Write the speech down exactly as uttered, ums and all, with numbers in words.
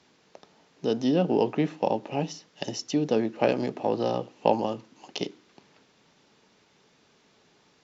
the dealer would agree for a price and steal the required milk powder from a market